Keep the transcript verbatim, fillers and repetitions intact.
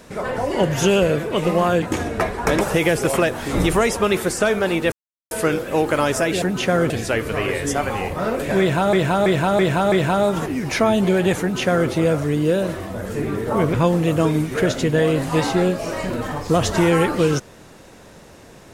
observe on the way. And here goes the flip. You've raised money for so many different different organisations, charities over the years, haven't you? We have, we have, we have, we have, we have. You try and do a different charity every year. We've honed in on Christian Aid this year. Last year it was